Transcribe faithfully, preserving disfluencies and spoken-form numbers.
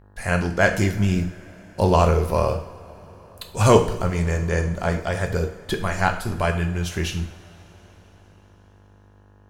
handled. That gave me a lot of uh, hope. I mean, and, and I, I had to tip my hat to the Biden administration